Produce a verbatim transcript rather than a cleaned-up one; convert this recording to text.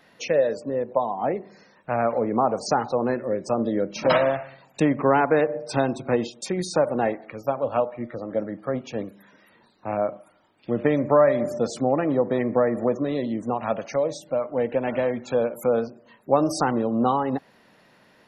chairs nearby, uh, or you might have sat on it, or it's under your chair. Do grab it, turn to page two seventy-eight, because that will help you, because I'm going to be preaching. Uh, we're being brave this morning. You're being brave with me. You've not had a choice, but we're going to go to for First Samuel nine.